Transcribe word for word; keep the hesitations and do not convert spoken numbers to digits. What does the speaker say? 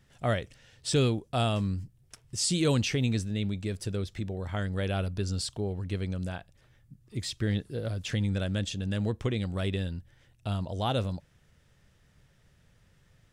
All right. So um, C E O in training is the name we give to those people we're hiring right out of business school. We're giving them that experience uh, training that I mentioned, and then we're putting them right in. Um, a lot of them